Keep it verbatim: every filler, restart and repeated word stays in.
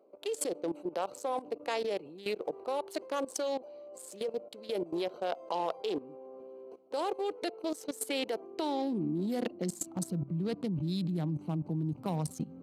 Kies het om vandag saam te kuier hier op Kaapse Kansel sewe twee nege A M. Daar word dikwels gesê dat taal meer is as 'n blote medium van kommunikasie.